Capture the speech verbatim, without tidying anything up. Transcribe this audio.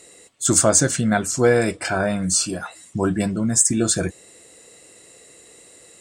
Su fase final fue de decadencia, volviendo a un estilo cercano al de King Crimson.